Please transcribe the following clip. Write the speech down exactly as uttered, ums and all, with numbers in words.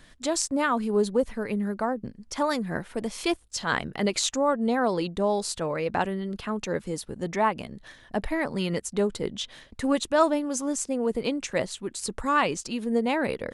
Just now he was with her in her garden, telling her for the fifth time an extraordinarily dull story about an encounter of his with the dragon, apparently in its dotage, to which Belvane was listening with an interest which surprised even the narrator.